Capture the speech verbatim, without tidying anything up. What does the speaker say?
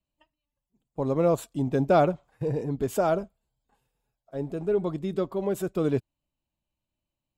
por lo menos intentar, empezar a entender un poquitito cómo es esto del